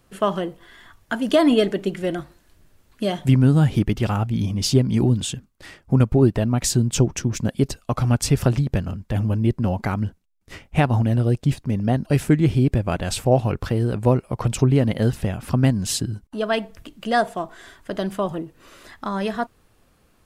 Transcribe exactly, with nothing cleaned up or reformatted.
forhold. Og vi gerne hjælpe de kvinder. Ja. Vi møder Hebe Dirawi i hendes hjem i Odense. Hun har boet i Danmark siden to tusind og et og kommer til fra Libanon, da hun var nitten år gammel. Her var hun allerede gift med en mand, og ifølge Hebe var deres forhold præget af vold og kontrollerende adfærd fra mandens side. Jeg var ikke glad for, for den forhold. Og jeg har